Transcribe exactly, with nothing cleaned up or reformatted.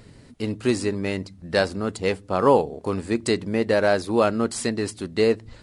imprisonment does not have parole. Convicted murderers who are not sentenced to death